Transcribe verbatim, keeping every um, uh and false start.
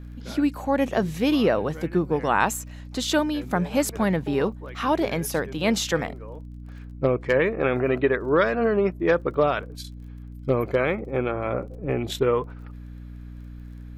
He recorded a video with the Google Glass to show me from his point of view how to insert the instrument. Okay, and I'm going to get it right underneath the epiglottis. Okay, and uh, and so